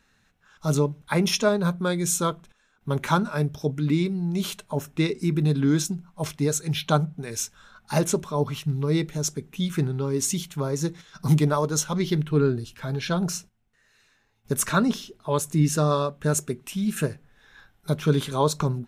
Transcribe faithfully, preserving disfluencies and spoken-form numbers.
Also Einstein hat mal gesagt, man kann ein Problem nicht auf der Ebene lösen, auf der es entstanden ist. Also brauche ich eine neue Perspektive, eine neue Sichtweise und genau das habe ich im Tunnel nicht, keine Chance. Jetzt kann ich aus dieser Perspektive natürlich rauskommen.